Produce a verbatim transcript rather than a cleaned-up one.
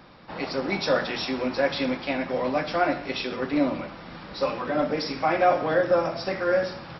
It's a recharge issue when it's actually a mechanical or electronic issue that we're dealing with. So we're going to basically find out where the sticker is,